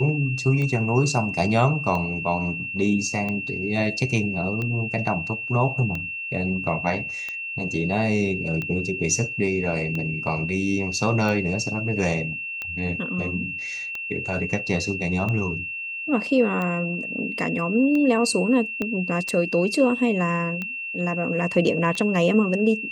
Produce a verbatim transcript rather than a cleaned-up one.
xuống dưới chân núi xong cả nhóm còn còn đi sang chị ờ, check-in ở cánh đồng thốt nốt thôi mà. Cho nên còn phải, anh chị nói ừ, cũng chuẩn bị sức đi rồi mình còn đi một số nơi nữa sau đó mới về. Ừ, Ờ. nên kiểu thôi thì cách treo xuống cả nhóm luôn. Nhưng mà khi mà cả nhóm leo xuống là là trời tối chưa hay là là là thời điểm nào trong ngày em mà vẫn đi?